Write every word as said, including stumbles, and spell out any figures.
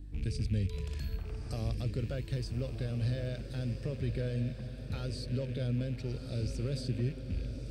This is me. Uh, I've got a bad case of lockdown hair and probably going as lockdown mental as the rest of you.